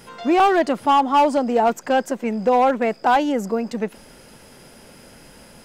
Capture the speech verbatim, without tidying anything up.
We are at a farmhouse on the outskirts of Indore where Thai is going to be